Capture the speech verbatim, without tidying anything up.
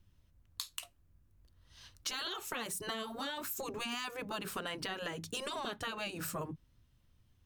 Jollof rice na one food wey everybody for Naija like, e no matter where you from.